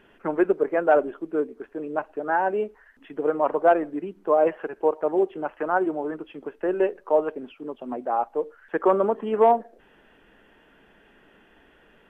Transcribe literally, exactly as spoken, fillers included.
Non vedo perché andare a discutere di questioni nazionali, ci dovremmo arrogare il diritto a essere portavoci nazionali di un Movimento cinque Stelle, cosa che nessuno ci ha mai dato. Secondo motivo,